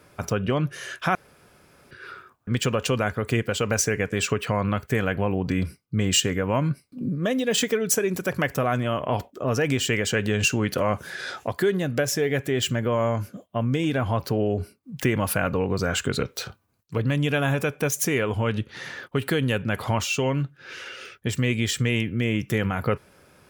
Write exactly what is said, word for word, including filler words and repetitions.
átadjon. Hát micsoda csodákra képes a beszélgetés, hogyha annak tényleg valódi mélysége van. Mennyire sikerült szerintetek megtalálni a, a, az egészséges egyensúlyt, a, a könnyed beszélgetés, meg a, a mélyreható témafeldolgozás között? Vagy mennyire lehetett ez cél, hogy, hogy könnyednek hasson, és mégis mély, mély témákat